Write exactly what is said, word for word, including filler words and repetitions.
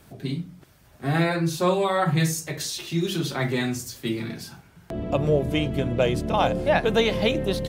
P. And so are his excuses against veganism. A more vegan-based diet. Yeah. But they hate this